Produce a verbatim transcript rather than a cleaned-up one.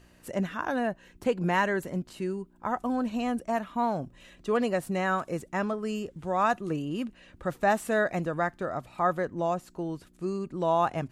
and how to take matters into our own hands at home. Joining us now is Emily Broadleib, professor and director of Harvard Law School's Food Law and